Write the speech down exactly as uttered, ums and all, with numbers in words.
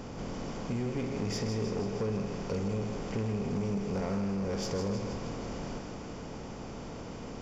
Yurick recently opened a new Plain Mee Naan restaurant.